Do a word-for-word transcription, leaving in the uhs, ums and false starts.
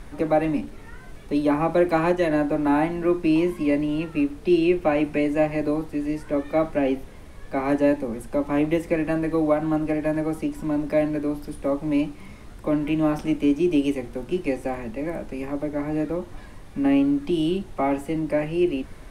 के बारे में। तो यहाँ पर कहा जाए ना तो नाइन रुपीज़ यानी फिफ्टी फाइव पैसा है दोस्त इस स्टॉक का प्राइस कहा जाए तो। इसका फाइव डेज का रिटर्न देखो, वन मंथ का रिटर्न देखो, सिक्स मंथ का एंड दोस्त स्टॉक में कंटिन्यूसली तेज़ी देख ही सकते हो कि कैसा है, ठीक है। तो यहाँ पर कहा जाए तो नाइन्टी परसेंट का ही